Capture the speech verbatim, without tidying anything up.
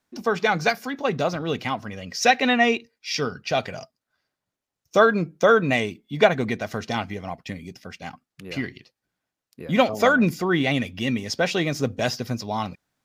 the first down because that free play doesn't really count for anything. Second and eight, sure, chuck it up. Third and third and eight, you got to go get that first down if you have an opportunity to get the first down. Yeah. Period. Yeah. You don't. Third and three ain't a gimme, especially against the best defensive line in the